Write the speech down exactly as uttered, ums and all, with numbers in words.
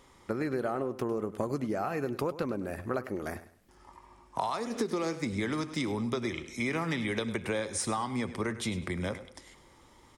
இது இராணுவத்தோட ஒரு பகுதியா? இதன் தோற்றம் என்ன? விளக்குங்களேன். ஆயிரத்தி தொள்ளாயிரத்தி எழுபத்தி ஒன்பதில் ஈரானில் இடம்பெற்ற இஸ்லாமிய புரட்சியின் பின்னர்